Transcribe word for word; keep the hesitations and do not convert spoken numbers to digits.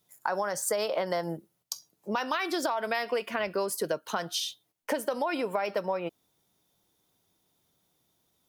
I want to say, and then my mind just automatically kind of goes to the punch. Because the more you write, the more you